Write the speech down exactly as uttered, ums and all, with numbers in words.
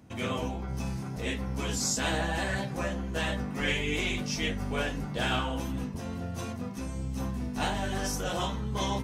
Go. It was sad when that great ship went down, as the humble